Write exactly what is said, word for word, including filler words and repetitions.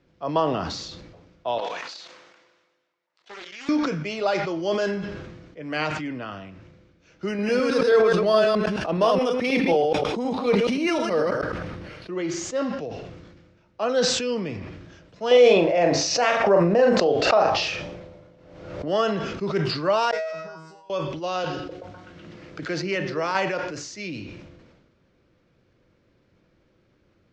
among us, always. So you could be like the woman in Matthew nine, who knew that there was one among the people who could heal her through a simple, unassuming, plain, and sacramental touch. One who could dry up her flow of blood because he had dried up the sea.